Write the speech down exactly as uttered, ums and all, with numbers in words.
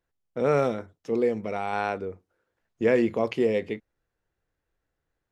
Ah, tô lembrado. E aí, qual que é? Que...